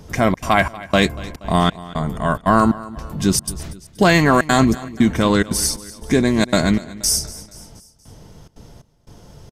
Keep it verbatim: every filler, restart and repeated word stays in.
kind of a highlight on, on our arm. Just playing around with two colors, getting a, a nice